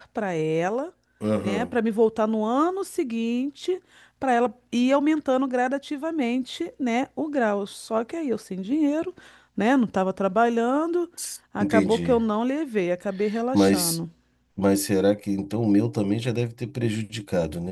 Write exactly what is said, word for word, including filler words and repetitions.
para ela, né, Aham. para me voltar no ano seguinte, para ela ir aumentando gradativamente, né, o grau. Só que aí eu sem dinheiro, né, não estava trabalhando, acabou que eu Entendi. não levei, acabei Mas, relaxando. mas será que então o meu também já deve ter prejudicado, né?